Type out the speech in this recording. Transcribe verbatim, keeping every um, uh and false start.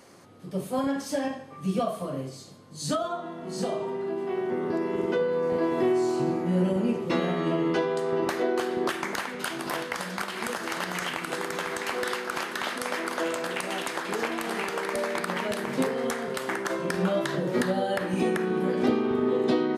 που το φώναξα δυο φορές. Ζω, ζω. Σημερώνει πάλι.